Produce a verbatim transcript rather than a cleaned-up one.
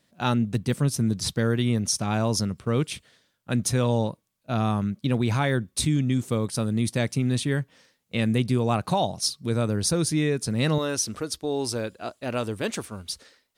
on the difference in the disparity in styles and approach until, um, you know, we hired two new folks on the Newstack team this year, and they do a lot of calls with other associates and analysts and principals at, uh, at other venture firms.